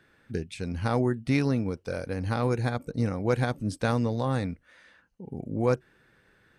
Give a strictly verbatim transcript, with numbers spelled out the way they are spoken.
and how we're dealing with that and how it happen, you know, what happens down the line, what